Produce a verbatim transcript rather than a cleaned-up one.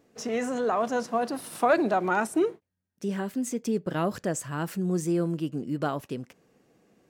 Die These lautet heute folgendermaßen: Die Hafen City braucht das Hafenmuseum gegenüber auf dem